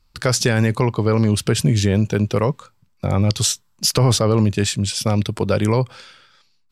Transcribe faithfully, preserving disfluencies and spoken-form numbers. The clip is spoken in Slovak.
podcaste aj niekoľko veľmi úspešných žien tento rok a na to, z toho sa veľmi teším, že sa nám to podarilo.